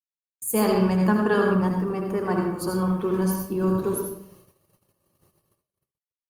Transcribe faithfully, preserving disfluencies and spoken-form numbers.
Se alimentan predominantemente de mariposas nocturnas y otros